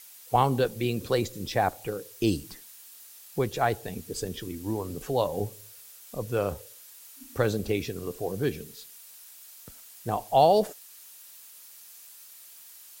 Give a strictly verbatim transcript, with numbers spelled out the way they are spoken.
wound up being placed in chapter eight, which I think essentially ruined the flow of the presentation of the four visions. Now, all